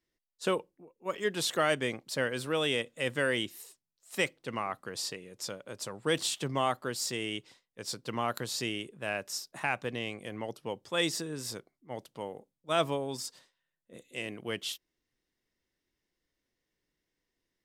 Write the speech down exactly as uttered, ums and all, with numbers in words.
So what you're describing, Sarah, is really a, a very th- thick democracy. It's a it's a rich democracy. It's a democracy that's happening in multiple places, at multiple levels, in which